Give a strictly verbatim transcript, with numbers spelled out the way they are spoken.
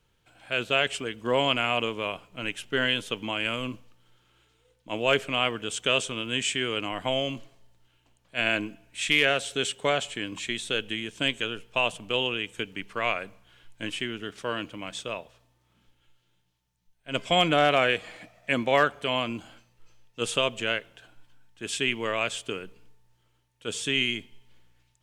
has actually grown out of a, an experience of my own. My wife and I were discussing an issue in our home, and she asked this question. She said, do you think there's a possibility it could be pride? And she was referring to myself. And upon that, I embarked on the subject to see where I stood, to see